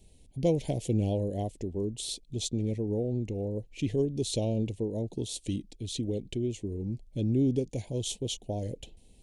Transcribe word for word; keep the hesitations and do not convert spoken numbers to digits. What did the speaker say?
About half an hour afterwards, listening at her own door, she heard the sound of her uncle's feet as he went to his room, and knew that the house was quiet.